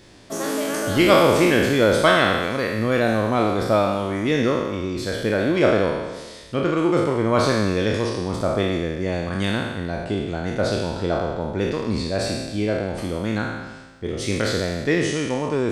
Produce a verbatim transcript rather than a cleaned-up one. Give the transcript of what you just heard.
Llega por fin el frío a España. Hombre, no era normal lo que estábamos viviendo y se espera lluvia, pero no te preocupes porque no va a ser ni de lejos como esta peli del día de mañana, en la que el planeta se congela por completo, ni será siquiera como Filomena, pero siempre será intenso y como te